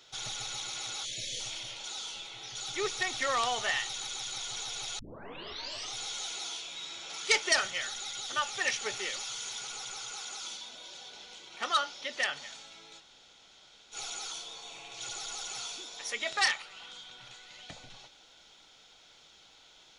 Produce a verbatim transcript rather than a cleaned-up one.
You think you're all that? Get down here! I'm not finished with you! Come on, get down here. I said get back!